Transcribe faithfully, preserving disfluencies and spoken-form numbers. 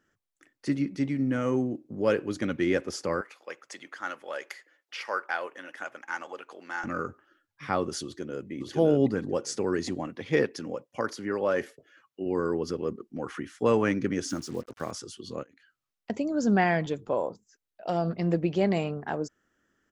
Did you did you know what it was gonna be at the start? Like, did you kind of, like, chart out in a kind of an analytical manner how this was gonna be told and what stories you wanted to hit and what parts of your life? Or was it a little bit more free flowing? Give me a sense of what the process was like. I think it was a marriage of both. Um, in the beginning, I was